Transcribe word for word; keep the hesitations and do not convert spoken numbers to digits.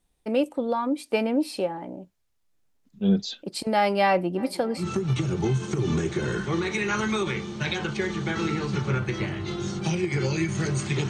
Demeyi kullanmış, denemiş yani. Evet. İçinden geldiği gibi çalışmış. Unforgettable filmmaker. We're making another movie. I got the Church of Beverly Hills to put up the cash. How do you get all your friends together?